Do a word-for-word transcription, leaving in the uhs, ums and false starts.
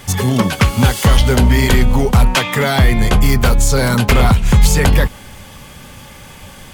На каждом берегу от окраины и до центра все как